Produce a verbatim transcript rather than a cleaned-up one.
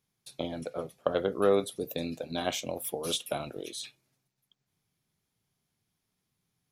and of private roads within the national forest boundaries.